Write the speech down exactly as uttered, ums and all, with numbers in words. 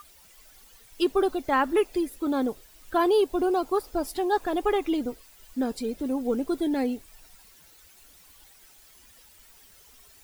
ఇప్పుడు ఒక టాబ్లెట్ తీసుకున్నాను, కానీ ఇప్పుడు నాకు స్పష్టంగా కనపడట్లేదు. నా చేతులు వణుకుతున్నాయి.